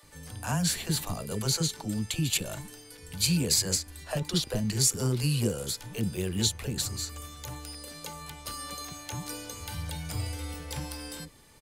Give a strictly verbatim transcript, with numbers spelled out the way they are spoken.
As his father was a school teacher, G S S had to spend his early years in various places.